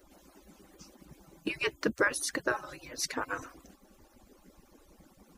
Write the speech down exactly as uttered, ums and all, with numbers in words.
You get the brisk though, you just kinda